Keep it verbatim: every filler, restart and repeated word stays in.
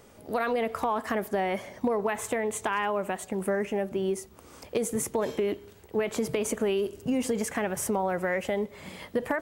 what I'm going to call kind of the more Western style or Western version of these is the splint boot, which is basically usually just kind of a smaller version. The purpose